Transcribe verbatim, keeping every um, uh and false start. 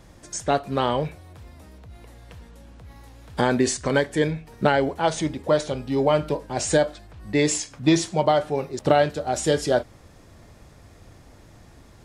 Start now. And it's connecting. Now I will ask you the question, do you want to accept this? This mobile phone is trying to access your